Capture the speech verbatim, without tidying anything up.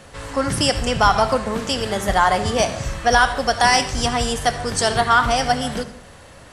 कुल्फी अपने बाबा को ढूंढती हुई नजर आ रही है। वेल आपको बताया कि यहाँ ये सब कुछ चल रहा है। वहीं